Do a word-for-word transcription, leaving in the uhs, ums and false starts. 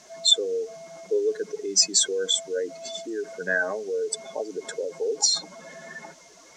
So we'll look at the A C source right here for now, where it's positive twelve volts.